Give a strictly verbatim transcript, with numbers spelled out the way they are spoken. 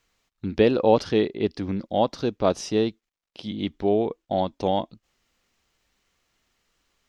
Un bel autre est une autre partie qui est beau en tant